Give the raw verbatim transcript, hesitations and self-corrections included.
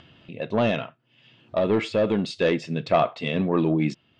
Atlanta. Other southern states in the top ten were Louisiana,